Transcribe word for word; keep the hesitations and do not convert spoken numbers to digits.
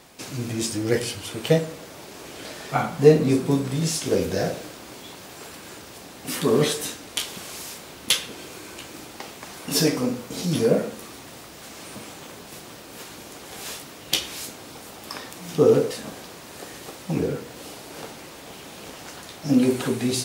in these directions, okay? Ah. Then you put this like that first, second here, third here, and you put this